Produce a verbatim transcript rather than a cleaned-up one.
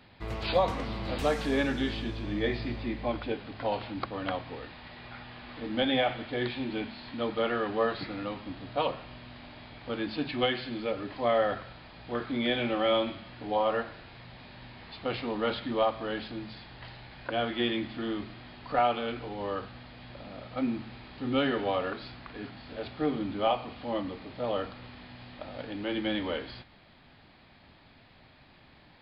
Welcome. I'd like to introduce you to the A C T pump jet propulsion for an outboard. In many applications, it's no better or worse than an open propeller. But in situations that require working in and around the water, special rescue operations, navigating through crowded or uh, unfamiliar waters, it has proven to outperform the propeller uh, in many, many ways.